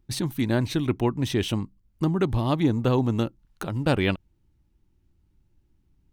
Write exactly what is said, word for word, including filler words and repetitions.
മോശം ഫിനാൻഷ്യൽ റിപ്പോട്ടിന് ശേഷം നമ്മുടെ ഭാവി എന്താവുമെന്ന് കണ്ടറിയണം.